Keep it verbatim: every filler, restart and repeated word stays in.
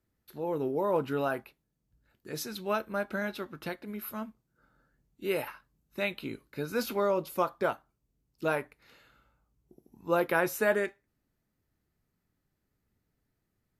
floor of the world, you're like, this is what my parents were protecting me from? Yeah, thank you. Because this world's fucked up. Like, like I said it